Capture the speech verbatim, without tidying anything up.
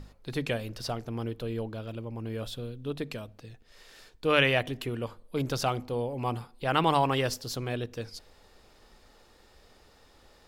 Det tycker jag är intressant när man är ute och joggar eller vad man nu gör. Så då tycker jag att det, då är det jäkligt kul och, och intressant. Och om man, gärna man har några gäster som är lite